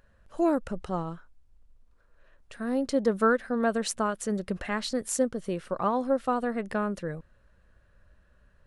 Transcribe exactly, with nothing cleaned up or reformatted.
Poor Papa. Trying to divert her mother's thoughts into compassionate sympathy for all her father had gone through.